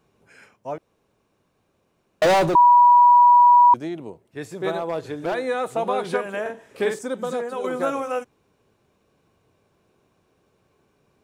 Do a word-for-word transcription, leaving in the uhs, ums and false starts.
Abi herhalde değil bu. Kesin Fenerbahçeli. Ben ya sabah akşam kestirip ben atıyorum. Oyunlar oynar.